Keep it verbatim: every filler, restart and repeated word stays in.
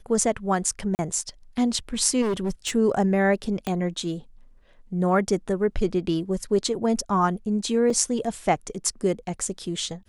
was at once commenced and pursued with true American energy, nor did the rapidity with which it went on injuriously affect its good execution.